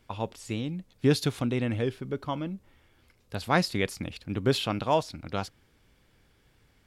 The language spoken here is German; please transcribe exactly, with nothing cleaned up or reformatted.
überhaupt sehen? Wirst du von denen Hilfe bekommen? Das weißt du jetzt nicht und du bist schon draußen und du hast